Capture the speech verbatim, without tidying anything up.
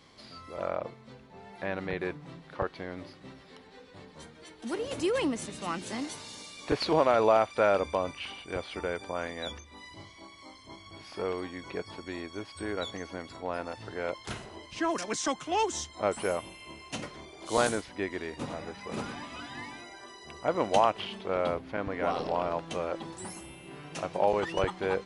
uh, animated cartoons. What are you doing, Mister Swanson? This one I laughed at a bunch yesterday playing it. So you get to be this dude, I think his name's Glenn, I forget. Joe, that was so close! Oh, Joe. Glenn is Giggity, obviously. I haven't watched uh, Family Guy in a while, but I've always liked it.